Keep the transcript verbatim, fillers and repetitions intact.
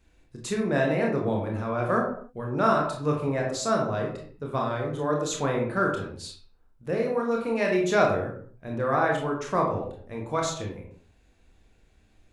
The two men and the woman, however, were not looking at the sunlight, the vines, or the swaying curtains. They were looking at each other, and their eyes were troubled and questioning.